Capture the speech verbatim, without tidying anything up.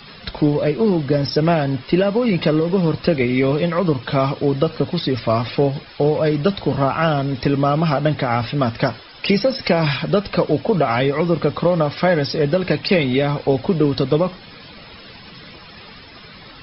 ku ay u hoggaansamaan tilaabooyinka looga hortagayo in cudurka uu dadka ku sii faafo oo ay dadku raacaan tilmaamaha dhanka caafimaadka. kiisaska dadka uu ku dhacay cudurka coronavirus ee dalka Kenya oo ku dhow toddoba